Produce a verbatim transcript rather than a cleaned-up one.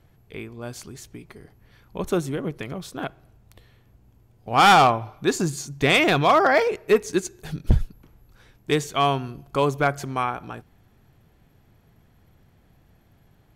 a Leslie speaker. Well, it tells you everything. Oh, snap. Wow. This is, damn, all right. It's, it's, this um goes back to my, my